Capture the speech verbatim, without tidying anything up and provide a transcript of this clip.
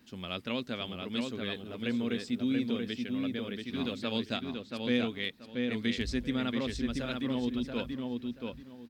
Insomma, l'altra volta avevamo Insomma, promesso volta che avevamo l'avremmo restituito, restituito, invece non l'abbiamo restituito. No, stavolta, stavolta spero che spero invece che settimana invece prossima sarà di nuovo tutto. Di nuovo tutto